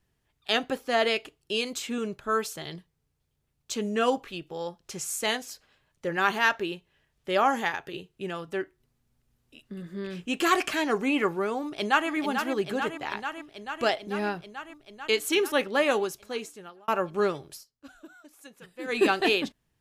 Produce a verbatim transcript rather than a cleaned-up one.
empathetic, in-tune person to know people, to sense they're not happy, they are happy. You know, they're, mm-hmm. you got to kind of read a room, and not everyone's and not really him, good at him, that. And not him, and not but him, and yeah. and not him, and not him, it seems like Leo was placed in a lot of rooms since a very young age.